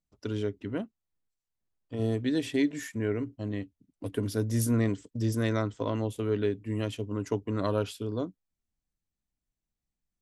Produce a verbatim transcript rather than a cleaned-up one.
arttıracak gibi. Ee, bir de şeyi düşünüyorum. Hani atıyorum mesela Disneyland, Disneyland falan olsa böyle dünya çapında çok bilinen araştırılan.